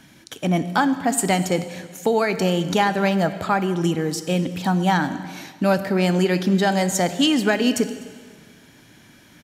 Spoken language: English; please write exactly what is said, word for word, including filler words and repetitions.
in an unprecedented four-day gathering of party leaders in Pyongyang. North Korean leader Kim Jong-un said he's ready to